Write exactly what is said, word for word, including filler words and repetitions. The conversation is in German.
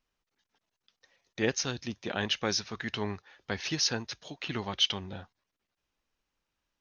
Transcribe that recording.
Derzeit liegt die Einspeisevergütung bei vier Cent pro Kilowattstunde.